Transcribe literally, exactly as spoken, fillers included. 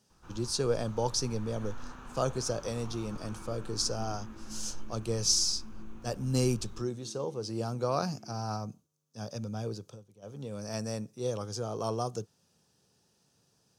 Jiu-jitsu and boxing, and be able to focus that energy and, and focus, uh, I guess, that need to prove yourself as a young guy. Um, you know, M M A was a perfect avenue. And, and then, yeah, like I said, I, I love the